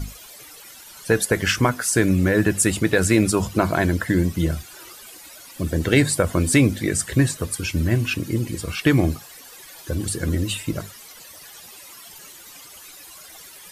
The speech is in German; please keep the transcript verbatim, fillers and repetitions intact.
Selbst der Geschmackssinn meldet sich mit der Sehnsucht nach einem kühlen Bier. Und wenn Drews davon singt, wie es knistert zwischen Menschen in dieser Stimmung, dann muss er mir nicht viel.